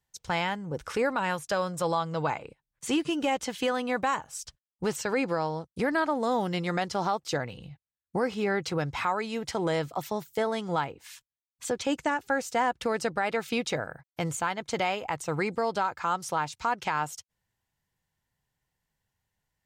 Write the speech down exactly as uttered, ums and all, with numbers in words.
plan with clear milestones along the way, so you can get to feeling your best. With Cerebral, you're not alone in your mental health journey. We're here to empower you to live a fulfilling life. So take that first step towards a brighter future and sign up today at Cerebral.com slash podcast.